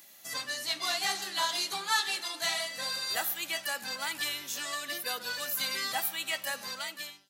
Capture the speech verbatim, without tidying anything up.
Son deuxième voyage, l'aridon, la ridondelle. La frégate a bourlingué, jolie fleur de rosier. La frégate a bourlingué.